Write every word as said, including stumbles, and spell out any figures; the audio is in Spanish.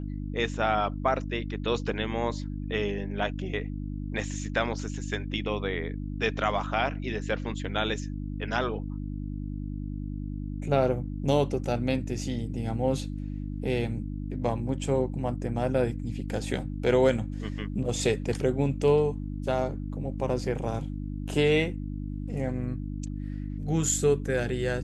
esa parte que todos tenemos eh, en la que necesitamos ese sentido de, de trabajar y de ser funcionales en algo. Claro, no, totalmente, sí, digamos, eh, va mucho como al tema de la dignificación. Pero bueno, uh-huh. no sé, te pregunto ya como para cerrar, ¿qué eh, gusto te darías